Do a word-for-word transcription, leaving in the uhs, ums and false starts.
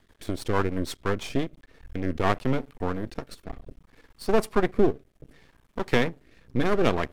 to start a new spreadsheet, a new document, or a new text file. So that's pretty cool. Okay, now that I'd like